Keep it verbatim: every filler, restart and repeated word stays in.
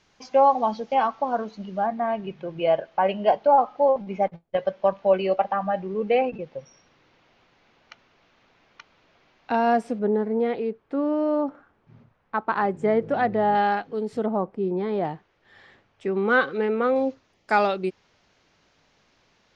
dong, maksudnya aku harus gimana gitu biar paling nggak tuh aku bisa dapet portfolio pertama dulu deh gitu. Eh, sebenarnya itu apa aja itu ada unsur hokinya ya. Cuma memang kalau bisa